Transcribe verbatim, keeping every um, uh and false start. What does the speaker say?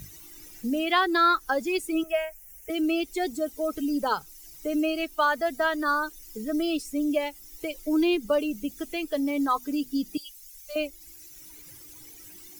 मेरा नांऽ अजय सिंह ऐ ते में झज्जर कोटली दा ते मेरे फादर दा नांऽ रमेश सिंह ऐ ते उ'नें बड़ी दिक्कतें कन्नै नौकरी कीती ते